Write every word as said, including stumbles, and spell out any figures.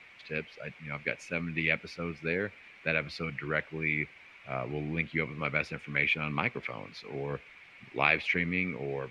tips. I, you know, I've got seventy episodes there. That episode directly uh, will link you up with my best information on microphones or live streaming or